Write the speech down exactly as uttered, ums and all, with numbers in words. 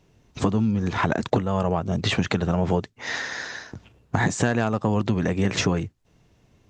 فضم الحلقات كلها ورا بعض، ما عنديش مشكله طالما فاضي. بحسها ليها علاقه برضه بالاجيال شويه.